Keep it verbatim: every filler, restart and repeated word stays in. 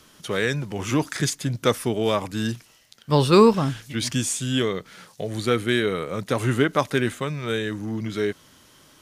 Citoyenne. Bonjour Christine Tafforo-Hardy. Bonjour. Jusqu'ici, euh, on vous avait euh, interviewé par téléphone et vous nous avez